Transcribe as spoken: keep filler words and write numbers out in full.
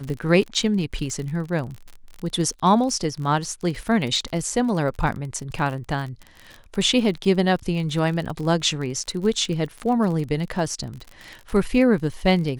of the great chimney-piece in her room, which was almost as modestly furnished as similar apartments in Carentan, for she had given up the enjoyment of luxuries to which she had formerly been accustomed, for fear of offending